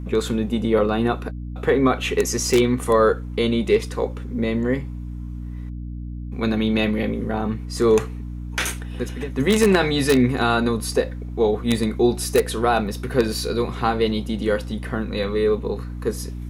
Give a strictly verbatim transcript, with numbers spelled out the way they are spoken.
modules from the D D R lineup. Pretty much it's the same for any desktop memory. When I mean memory, I mean RAM. So let's begin. The reason I'm using uh, an old stick, well, using old sticks of RAM is because I don't have any D D R three currently available. Because